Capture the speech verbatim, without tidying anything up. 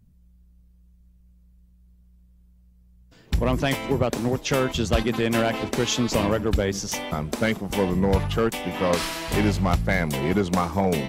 What I'm thankful for about the North Church is I get to interact with Christians on a regular basis. I'm thankful for the North Church because it is my family, it is my home.